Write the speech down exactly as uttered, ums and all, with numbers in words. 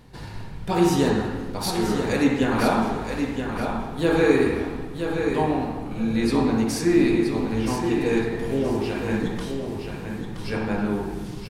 parisienne, parce qu'elle est bien là, elle est bien là. Il y avait, il y avait dans les zones annexées, les, zones, les gens qui étaient pro-germaniques, pro-germano